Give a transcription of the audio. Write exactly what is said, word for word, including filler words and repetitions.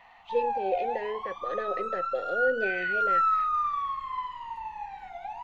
Gym thì em đang tập ở đâu? Em tập ở nhà hay là